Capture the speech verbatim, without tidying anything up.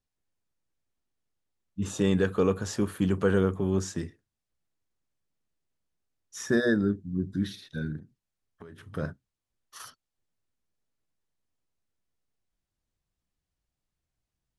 E você ainda coloca seu filho pra jogar com você. Você é louco, muito chave. Pode pá.